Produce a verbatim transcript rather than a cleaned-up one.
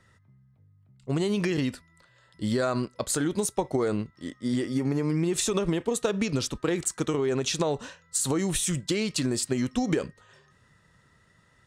У меня не горит. Я абсолютно спокоен. И, и, и мне, мне все нормально. Мне просто обидно, что проект, с которого я начинал свою всю деятельность на ютубе,